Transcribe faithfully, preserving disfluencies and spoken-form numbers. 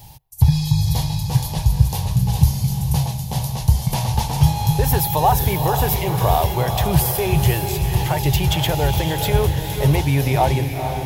This is Philosophy versus Improv, where two sages try to teach each other a thing or two, and maybe you, the audience...